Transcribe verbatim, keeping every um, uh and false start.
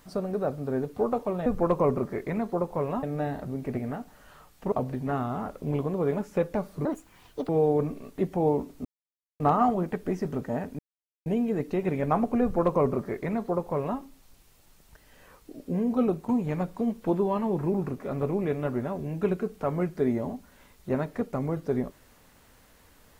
So எனக்கு அர்த்தம் தெரியுது. ப்ரோட்டோகால் ப்ரோட்டோகால் இருக்கு. என்ன ப்ரோட்டோகால்னா என்ன அப்படின்னு கேட்டீங்கன்னா, அப்படின்னா உங்களுக்கு வந்து பாத்தீங்கன்னா செட் ஆஃப் ரூல்ஸ். இப்போ இப்போ நான் உங்ககிட்ட பேசிட்டு இருக்கேன், நீங்க இதை கேக்குறீங்க, நமக்குள்ளே ப்ரோட்டோகால் இருக்கு. என்ன ப்ரோட்டோகால்னா, உங்களுக்கும் எனக்கும் பொதுவான ஒரு ரூல் இருக்கு. அந்த ரூல் என்ன அப்படின்னா, உங்களுக்கு தமிழ் தெரியும், எனக்கு தமிழ் தெரியும்.